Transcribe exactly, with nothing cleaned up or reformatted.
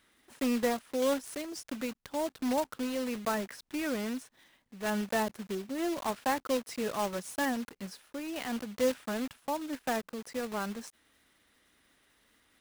Nothing, therefore, seems to be taught more clearly by experience than that the will or faculty of assent is free and different from the faculty of understanding.